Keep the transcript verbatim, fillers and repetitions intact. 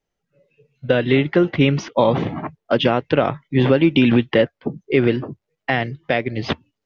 The lyrical themes of "Ajattara" usually deal with death, evil, and paganism.